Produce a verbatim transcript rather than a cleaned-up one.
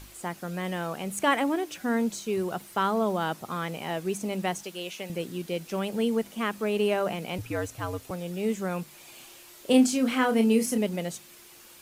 Sacramento. And Scott, I want to turn to a follow-up on a recent investigation that you did jointly with Cap Radio and N P R's California Newsroom into how the Newsom administration